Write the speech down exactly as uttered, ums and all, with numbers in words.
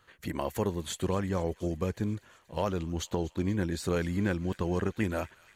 فيما فرضت استراليا عقوبات على المستوطنين الإسرائيليين المتورطين